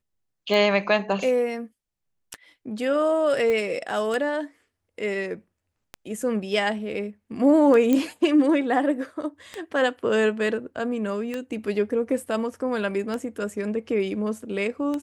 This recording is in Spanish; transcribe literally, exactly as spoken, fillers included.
¿Qué me cuentas? Eh, yo eh, ahora eh, hice un viaje muy, muy largo para poder ver a mi novio. Tipo, yo creo que estamos como en la misma situación de que vivimos lejos